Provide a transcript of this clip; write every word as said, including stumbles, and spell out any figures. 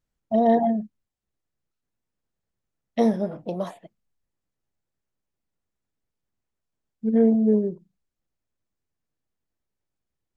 うん、うん、うん、います。うん。